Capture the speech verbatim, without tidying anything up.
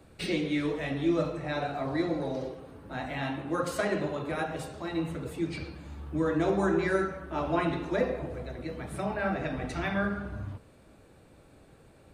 You and you have had a, a real role, uh, and we're excited about what God is planning for the future. We're nowhere near uh, wanting to quit. Oh, I got to get my phone out. I have my timer.